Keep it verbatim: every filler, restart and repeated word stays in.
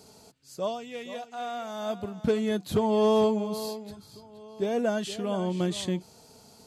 سایه ابر پی توست، دلش را مشک